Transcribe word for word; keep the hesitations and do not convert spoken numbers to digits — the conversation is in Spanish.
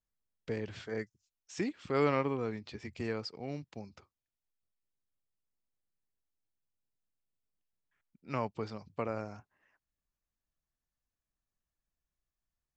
Perfecto. Sí, fue Leonardo da Vinci, así que llevas un punto. No, pues no, para...